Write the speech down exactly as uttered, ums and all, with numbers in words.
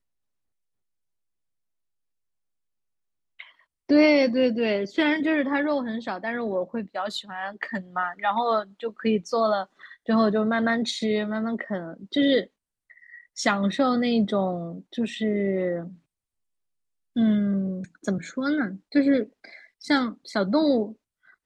对对对，虽然就是它肉很少，但是我会比较喜欢啃嘛，然后就可以做了之后就慢慢吃，慢慢啃，就是享受那种就是嗯，怎么说呢？就是像小动物，